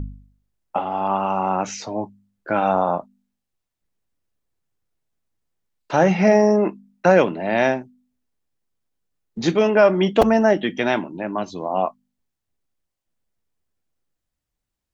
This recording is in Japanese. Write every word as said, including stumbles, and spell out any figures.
ああ、そっか。大変だよね。自分が認めないといけないもんね、まずは。